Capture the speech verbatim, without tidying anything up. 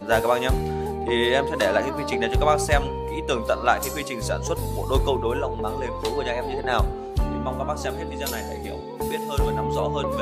ra các bác nhé. Thì em sẽ để lại cái quy trình này cho các bác xem kỹ tường tận lại cái quy trình sản xuất bộ đôi câu đối lòng máng lề phố của nhà em như thế nào. Thì mong các bác xem hết video này để hiểu biết hơn và nắm rõ hơn về